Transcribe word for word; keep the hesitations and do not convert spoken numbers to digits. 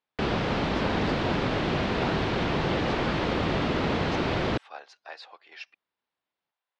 Eishockey spielen.